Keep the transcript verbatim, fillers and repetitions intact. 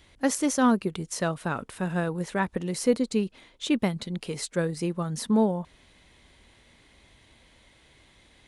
As this argued itself out for her with rapid lucidity, she bent and kissed Rosie once more.